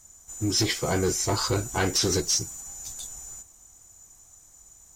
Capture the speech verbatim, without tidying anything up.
Um sich für eine Sache einzusetzen.